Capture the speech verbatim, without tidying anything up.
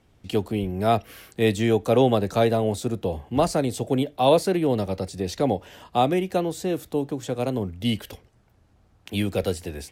局員がじゅうよっかローマで会談をすると、まさにそこに合わせるような形で、しかもアメリカの政府当局者からのリークという形でです